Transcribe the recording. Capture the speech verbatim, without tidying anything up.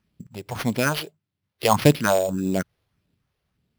des pourcentages et en fait la la